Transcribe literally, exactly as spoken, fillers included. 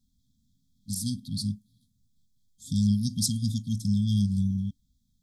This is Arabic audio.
بالظبط بالظبط. فجيت بصراحة فكرة إن أنا